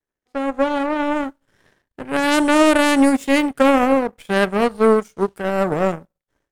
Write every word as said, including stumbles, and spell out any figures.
Rano raniusieńko przewozu szukała.